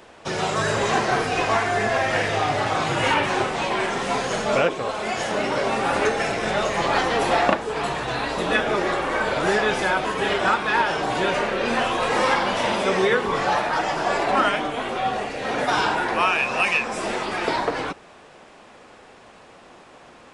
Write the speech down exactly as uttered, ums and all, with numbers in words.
Special. Weirdest apple day, not bad, just the weird one. Alright. Fine, I like it.